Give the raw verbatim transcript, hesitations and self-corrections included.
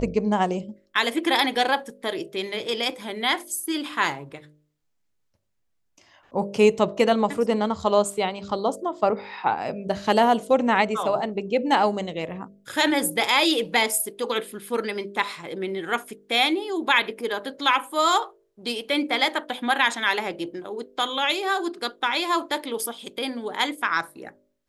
حط الجبنة عليها. على فكرة أنا جربت الطريقتين لقيتها نفس الحاجة. اوكي، طب كده المفروض نفس ان انا خلاص يعني خلصنا، فاروح مدخلاها الفرن عادي اه سواء بالجبنة او من غيرها. خمس دقايق بس بتقعد في الفرن من تحت من الرف التاني، وبعد كده تطلع فوق دقيقتين ثلاثة بتحمر عشان عليها جبنة، وتطلعيها وتقطعيها وتاكلوا صحتين وألف عافية.